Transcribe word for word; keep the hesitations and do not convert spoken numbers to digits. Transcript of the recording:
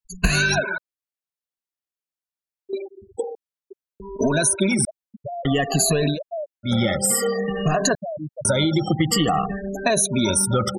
Unasikiliza ya Kiswahili S B S. Pata taarifa zaidi kupitia S B S dot com.